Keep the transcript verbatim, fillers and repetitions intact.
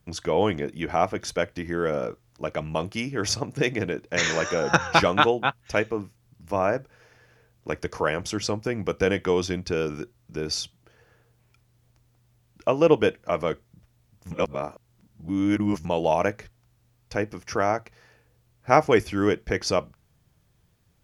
going, you half expect to hear a like a monkey or something, and it and like a jungle type of vibe, like the Cramps or something. But then it goes into th- this a little bit of a, of a melodic type of track. Halfway through, it picks up